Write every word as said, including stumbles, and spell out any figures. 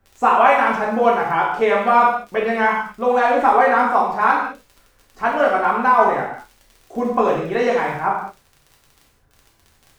สระว่ายน้ำชั้นบนนะครับเคลมว่าเป็นยังไงโรงแรมมีสระว่ายน้ำสองชั้นชั้นบนกับน้ำเน่าเนี่ยคุณเปิดอย่างนี้ได้ยังไงครับ